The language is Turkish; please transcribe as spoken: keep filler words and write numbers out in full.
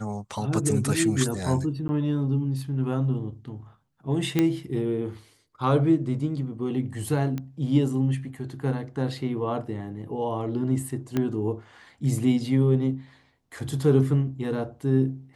O Abi Palpatine'i adı neydi taşımıştı ya? yani. Palpatine oynayan adamın ismini ben de unuttum. Ama şey e, harbi dediğin gibi böyle güzel, iyi yazılmış bir kötü karakter şeyi vardı yani. O ağırlığını hissettiriyordu o izleyiciyi o hani kötü tarafın yarattığı